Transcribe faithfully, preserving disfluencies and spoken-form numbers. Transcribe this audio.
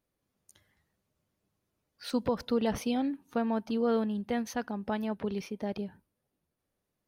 Su postulación fue motivo de una intensa campaña publicitaria.